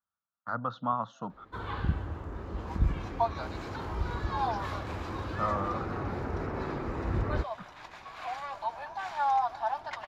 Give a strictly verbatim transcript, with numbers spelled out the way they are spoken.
باحب أسمعها الصبح. آه.